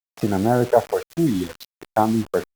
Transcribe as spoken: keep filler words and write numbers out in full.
in America for two years, becoming